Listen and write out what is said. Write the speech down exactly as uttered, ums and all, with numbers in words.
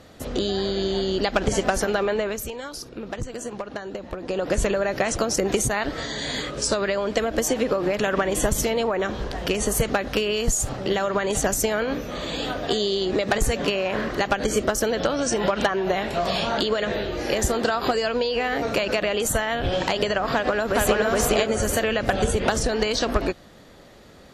Y la participación también de vecinos me parece que es importante, porque lo que se logra acá es concientizar sobre un tema específico que es la urbanización, y bueno, que se sepa qué es la urbanización, y me parece que la participación de todos es importante. Y bueno, es un trabajo de hormiga que hay que realizar, hay que trabajar con los vecinos, es necesario la participación de ellos porque